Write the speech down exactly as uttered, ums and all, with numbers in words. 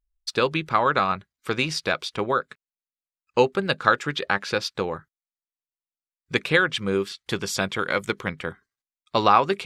still be powered on for these steps to work. Open the cartridge access door. The carriage moves to the center of the printer. Allow the